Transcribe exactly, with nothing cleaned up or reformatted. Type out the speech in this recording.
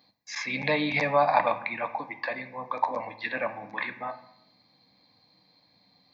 Sindayiheba ababwira ko bitari ngombwa ko bamugerera mu murima